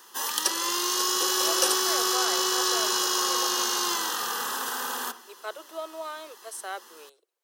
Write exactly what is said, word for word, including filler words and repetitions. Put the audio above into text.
Nipa dodo no an pesa abri